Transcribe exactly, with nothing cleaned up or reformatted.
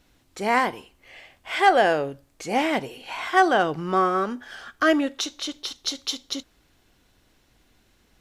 Daddy. Hello, Daddy. Hello, Mom. I'm your ch ch ch ch ch ch